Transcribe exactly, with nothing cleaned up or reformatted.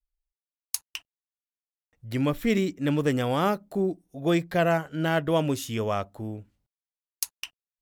Jumapili nĩ mũthenya waku gũikara na andũ a mũciĩ waku.